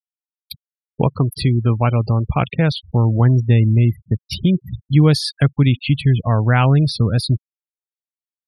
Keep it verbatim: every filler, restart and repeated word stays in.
Welcome to the Vital Dawn podcast for Wednesday, May fifteenth. U S equity futures are rallying, so S and